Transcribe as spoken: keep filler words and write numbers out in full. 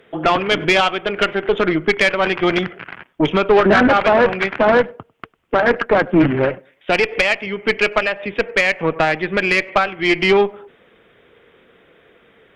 Lockdown में बे आवेदन कर सकते हो सर, यूपी टेट वाले क्यों नहीं? उसमें तो वो डाटा आवेदन होंगे। पैट पैट क्या चीज है सर? ये PAT UP triple S C से पैट होता है, जिसमें लेखपाल वीडियो